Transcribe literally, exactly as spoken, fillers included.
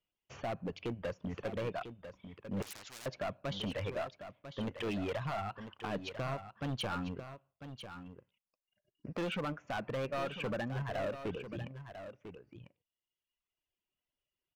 सात बज के दस मिनट तक रहेगा। दस मिनट तक आज का पश्चिम रहेगा। तो मित्रों ये रहा आज का पंचांग। पंचांग तो शुभ अंक सात रहेगा और शुभ रंग हरा और फिरोजी है।